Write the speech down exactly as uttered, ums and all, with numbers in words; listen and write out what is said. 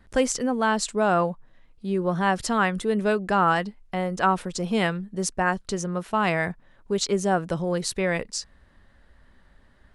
placed in the last row, you will have time to invoke God and offer to Him this baptism of fire, which is of the Holy Spirit.